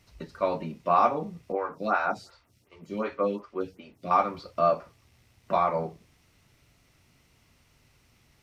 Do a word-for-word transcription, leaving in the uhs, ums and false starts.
It's called the bottle or glass. Enjoy both with the bottoms up bottle